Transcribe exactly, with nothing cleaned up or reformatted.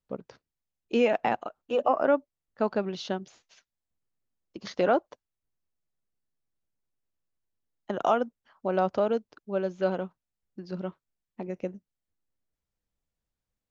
برضه. ايه ايه اقرب كوكب للشمس؟ اديك اختيارات: الارض ولا عطارد ولا الزهرة الزهرة حاجة كده.